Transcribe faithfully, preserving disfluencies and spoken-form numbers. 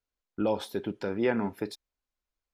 L'oste tuttavia non fece